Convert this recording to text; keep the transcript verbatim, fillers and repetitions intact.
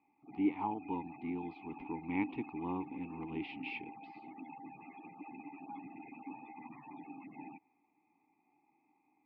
The album deals with romantic love and relationships.